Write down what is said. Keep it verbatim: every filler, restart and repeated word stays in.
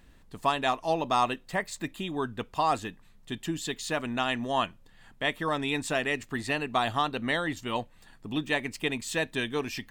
To find out all about it, text the keyword deposit to two six seven nine one. Back here on the Inside Edge presented by Honda Marysville, the Blue Jackets getting set to go to Chicago